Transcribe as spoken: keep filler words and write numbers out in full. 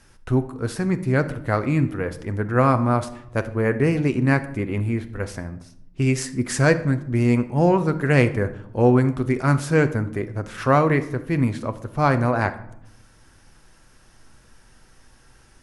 took a semi-theatrical interest in the dramas that were daily enacted in his presence, his excitement being all the greater owing to the uncertainty that shrouded the finish of the final act.